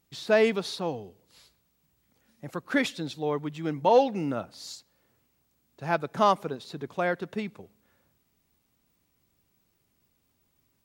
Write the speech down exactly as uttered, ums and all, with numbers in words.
You save a soul. And for Christians, Lord, would you embolden us to have the confidence to declare to people